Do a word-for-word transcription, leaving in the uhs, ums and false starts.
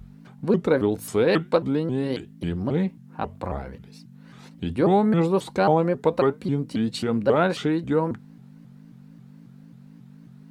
Вытравил цель подлиннее, и мы отправились. Идем между скалами по тропинке, и чем дальше идем,